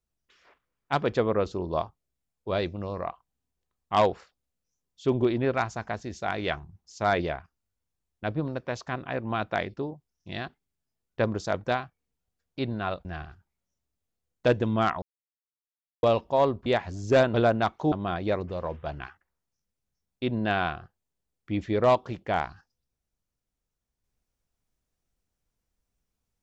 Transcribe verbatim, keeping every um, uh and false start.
Apa jawab Rasulullah? Wahai Ibnu Auf, sungguh ini rasa kasih sayang saya. Nabi meneteskan air mata itu, ya, dan bersabda, innalna tadma'u wal qalbi yahzan wala naqu ma yarda rabbana. Inna bi firaqika